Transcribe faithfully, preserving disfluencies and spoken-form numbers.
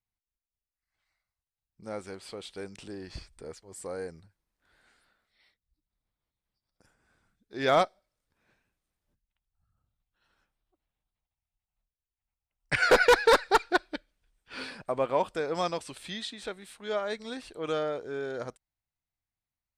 Na, selbstverständlich, das muss sein. Ja, aber raucht er immer noch so viel Shisha wie früher eigentlich? Oder äh, hat